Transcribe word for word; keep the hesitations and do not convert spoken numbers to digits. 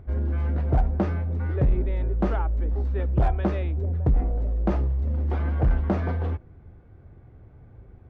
Laid in the tropics, sip lemonade.